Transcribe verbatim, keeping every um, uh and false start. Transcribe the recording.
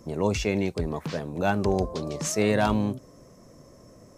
kwenye lotion, kwenye mafuta ya mgando, kwenye serum.